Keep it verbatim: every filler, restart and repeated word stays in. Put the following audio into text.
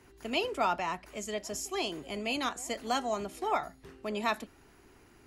The main drawback is that it's a sling and may not sit level on the floor when you have to